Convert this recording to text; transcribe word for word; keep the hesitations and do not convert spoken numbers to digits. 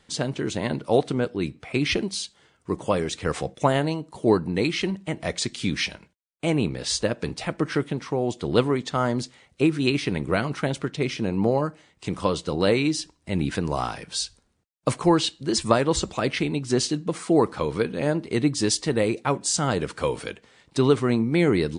centers and ultimately patients requires careful planning, coordination, and execution. Any misstep in temperature controls, delivery times, aviation and ground transportation, and more can cause delays and even lives. Of course, this vital supply chain existed before COVID, and it exists today outside of COVID, delivering myriad